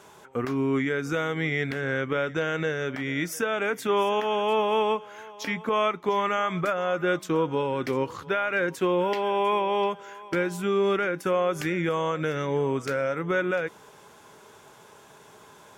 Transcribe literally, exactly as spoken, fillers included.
روی زمین بدن بی سر تو، چی کار کنم بعد تو با دختر تو، به زور تازیانه و ضرب لک